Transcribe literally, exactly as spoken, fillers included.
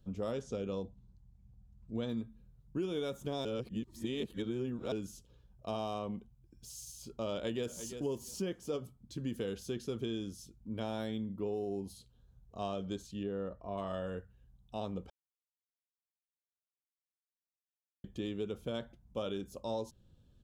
Draisaitl, when really that's not uh, you see it really was um uh, I guess, I guess well six of to be fair six of his nine goals uh this year are on the David effect, but it's also